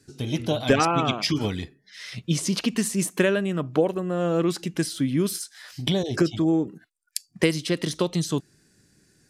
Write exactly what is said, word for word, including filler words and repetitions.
Сателита, а да. не сме ги чували. И всичките са изстреляни на борда на руските Союз, Гледайте. Като тези четиристотин са от